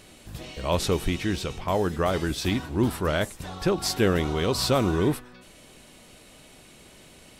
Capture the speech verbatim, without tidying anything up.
It also features a power driver's seat, roof rack, tilt steering wheel, sunroof,